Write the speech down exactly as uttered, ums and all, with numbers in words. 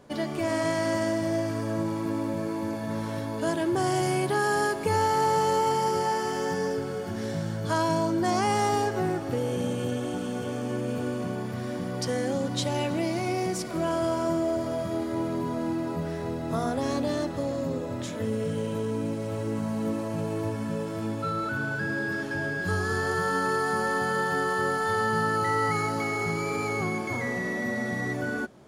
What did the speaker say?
But I made again. I'll never be till cherries grow on an apple tree. Oh,